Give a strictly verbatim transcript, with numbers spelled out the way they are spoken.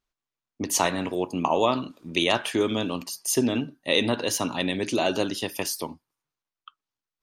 Mit seinen roten Mauern, Wehrtürmen und Zinnen erinnert es an eine mittelalterliche Festung.